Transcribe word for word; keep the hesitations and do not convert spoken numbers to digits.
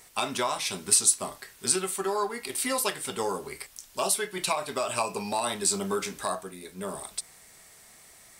I'm Josh and this is Thunk. Is it a Fedora week? It feels like a Fedora week. Last week we talked about how the mind is an emergent property of neurons.